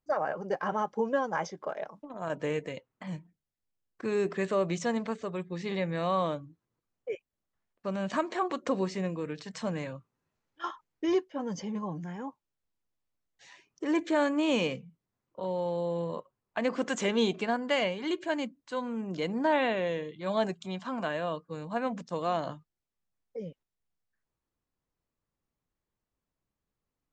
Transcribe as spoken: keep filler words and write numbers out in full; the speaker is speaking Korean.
찾아와요. 근데 아마 보면 아실 거예요. 아, 네네. 그, 그래서 미션 임파서블 보시려면 네. 저는 삼 편부터 보시는 거를 추천해요. 일, 이 편은 재미가 없나요? 일, 이 편이, 어, 아니요, 그것도 재미있긴 한데, 일, 이 편이 좀 옛날 영화 느낌이 팍 나요. 그 화면부터가. 네.